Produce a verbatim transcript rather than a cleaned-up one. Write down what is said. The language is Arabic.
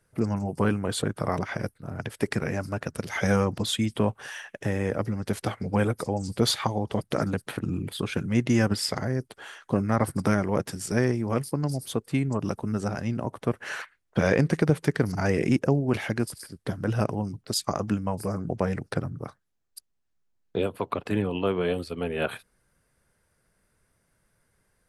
قبل ما الموبايل ما يسيطر على حياتنا، نفتكر أيام ما كانت الحياة بسيطة. آه، قبل ما تفتح موبايلك أول ما تصحى وتقعد تقلب في السوشيال ميديا بالساعات، كنا بنعرف نضيع الوقت إزاي؟ وهل كنا مبسوطين ولا كنا زهقانين أكتر؟ فأنت كده افتكر معايا، إيه أول حاجة كنت بتعملها أول ما بتصحى قبل موضوع الموبايل والكلام ده؟ يا فكرتني والله بأيام زمان يا أخي.